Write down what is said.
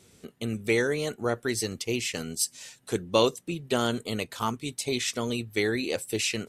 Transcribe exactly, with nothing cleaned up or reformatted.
invariant representations could both be done in a computationally very efficient